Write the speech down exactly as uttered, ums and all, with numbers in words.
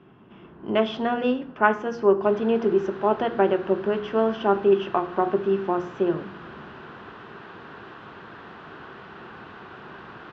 Nationally, prices will continue to be supported by the perpetual shortage of property for sale.